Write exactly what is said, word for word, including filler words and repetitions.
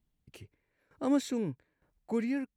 ꯑꯃꯁꯨꯡ ꯀꯨꯔꯤꯌꯔ